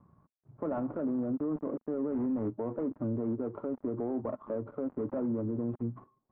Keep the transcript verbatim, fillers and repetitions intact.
富兰克林研究所是位于美国费城的一个科学博物馆和科学教育研究中心。